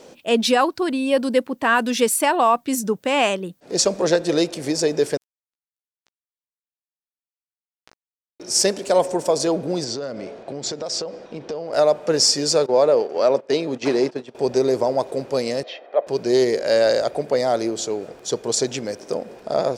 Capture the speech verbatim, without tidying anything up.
é de autoria do deputado Gessé Lopes, do P L. Esse é um projeto de lei que visa aí defender. Sempre que ela for fazer algum exame com sedação, então ela precisa agora, ela tem o direito de poder levar um acompanhante para poder é, acompanhar ali o seu, seu procedimento. Então, a